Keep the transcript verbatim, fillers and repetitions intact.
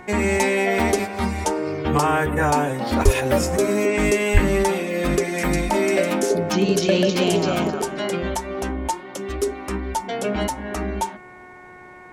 معاك عايش أحلى سنين. دي جي